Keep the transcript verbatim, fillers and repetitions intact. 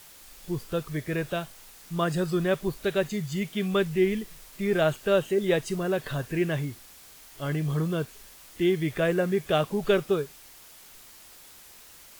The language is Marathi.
पुस्तक विक्रेता माझ्या जुन्या पुस्तकाची जी किंमत देईल ती रास्त असेल याची मला खात्री नाही आणि म्हणूनच ते विकायला मी काकू करतोय.